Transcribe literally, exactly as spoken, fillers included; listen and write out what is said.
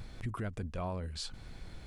You grab the dollars.